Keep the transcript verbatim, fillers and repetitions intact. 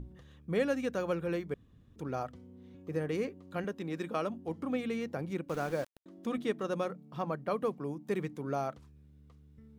மேலதிக தகவல்களை வெளியிட்டுள்ளார். இதனிடையே கண்டத்தின் எதிர்காலம் ஒற்றுமையிலேயே தங்கியிருப்பதாக துருக்கிய பிரதமர் அஹமட் டவுட்டோக்லு தெரிவித்துள்ளார்.